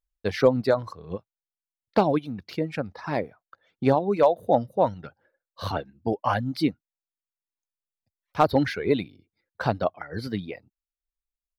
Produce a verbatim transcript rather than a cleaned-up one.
的双江河，倒映着天上的太阳，摇摇晃晃的，很不安静。他从水里看到儿子的眼，